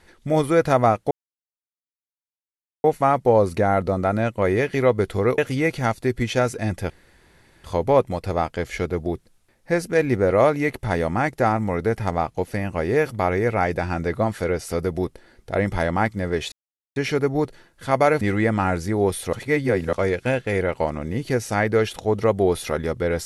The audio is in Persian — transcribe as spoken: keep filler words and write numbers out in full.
موضوع توقف و بازگرداندن قایقی را به طور یک هفته پیش از انتخابات متوقف شده بود. حزب لیبرال یک پیامک در مورد توقف این قایق برای رای دهندگان فرستاده بود. در این پیامک نوشته شده بود خبر نیروی مرزی استرالیا یا قایق غیرقانونی که سعی داشت خود را به استرالیا برساند